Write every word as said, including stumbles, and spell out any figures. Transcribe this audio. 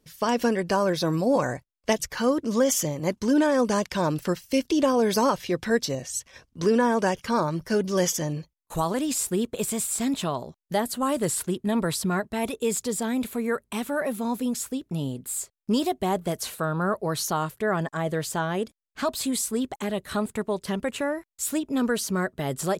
five hundred dollars or more. That's code LISTEN at Blue Nile dot com for fifty dollars off your purchase. Blue Nile dot com, code LISTEN. Quality sleep is essential. That's why the Sleep Number Smart Bed is designed for your ever-evolving sleep needs. Need a bed that's firmer or softer on either side? Helps you sleep at a comfortable temperature? Sleep Number Smart Beds let